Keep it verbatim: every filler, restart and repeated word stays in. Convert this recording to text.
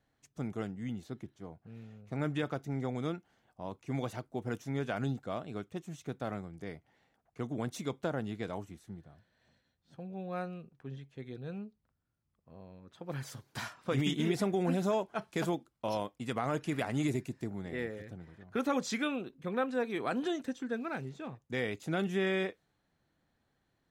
싶은 그런 유인이 있었겠죠. 음. 경남지약 같은 경우는 어, 규모가 작고 별로 중요하지 않으니까 이걸 퇴출시켰다는 건데 결국 원칙이 없다라는 얘기가 나올 수 있습니다. 성공한 본식회계는 어, 처벌할 수 없다. 이미 이미 성공을 해서 계속 어, 이제 망할 기업이 아니게 됐기 때문에 예. 그렇다는 거죠. 그렇다고 지금 경남지약이 완전히 퇴출된 건 아니죠? 네, 지난주에